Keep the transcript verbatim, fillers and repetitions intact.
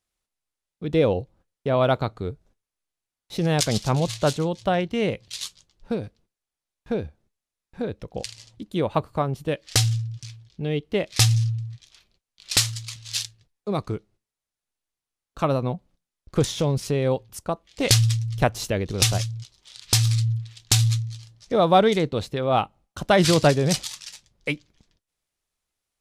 腕を柔らかくしなやかに保った状態でふうふうふうとこう息を吐く感じで抜いて、うまく体のクッション性を使ってキャッチしてあげてください。では悪い例としては硬い状態でね、えい